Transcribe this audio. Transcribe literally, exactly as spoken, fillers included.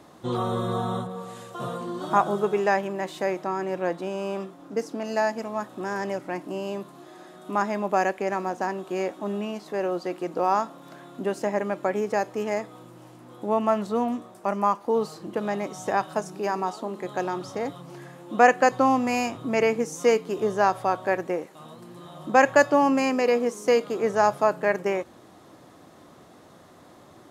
अऊज़ु बिल्लाहि मिनश शैतानिर रजीम बिस्मिल्लाहिर रहमानिर रहीम। माह मुबारक रमज़ान के उन्नीसवें रोज़े की दुआ जो सहर में पढ़ी जाती है वो मंजूम और माखूज़ जो मैंने इससे अख़ज़ किया मासूम के कलाम से। बरकतों में मेरे हिस्से की इजाफ़ा कर दे, बरकतों में मेरे हिस्से की इजाफ़ा कर दे।